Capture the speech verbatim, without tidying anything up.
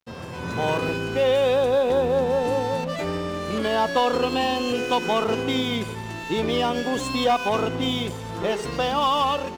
¿Por qué me atormento por ti y mi angustia por ti es peor?